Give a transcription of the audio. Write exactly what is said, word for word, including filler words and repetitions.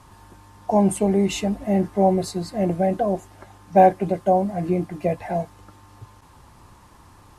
Consolation and promises and went off back to the town again to get help.